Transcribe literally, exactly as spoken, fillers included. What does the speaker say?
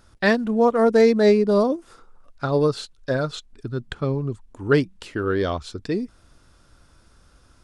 "And what are they made of?" Alice asked in a tone of great curiosity.